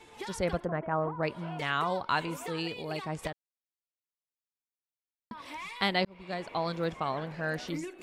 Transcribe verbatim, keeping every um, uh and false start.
to say about the Met Gala right now. Obviously, like I said, and I hope you guys all enjoyed following her. She's